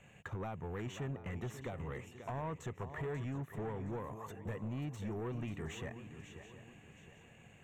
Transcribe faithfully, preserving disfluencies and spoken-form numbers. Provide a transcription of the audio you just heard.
collaboration, and discovery, all to prepare you for a world that needs your leadership.